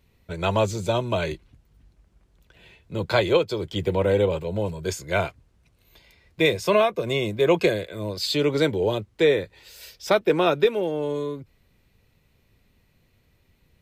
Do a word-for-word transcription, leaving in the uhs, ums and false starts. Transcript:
ナマズ三昧の回をちょっと聞いてもらえればと思うのですが、で、その後に、で、ロケの収録全部終わって、さてまあでも、